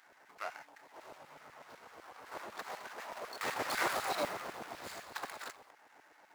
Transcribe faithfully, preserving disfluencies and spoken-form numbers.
back.